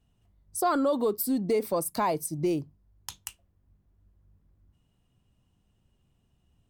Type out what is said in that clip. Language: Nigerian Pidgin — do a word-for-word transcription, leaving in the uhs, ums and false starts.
sun no go too dey for sky today.